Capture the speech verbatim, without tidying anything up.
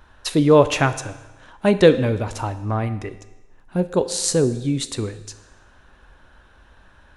As for your chatter, I don't know that I minded. I've got so used to it.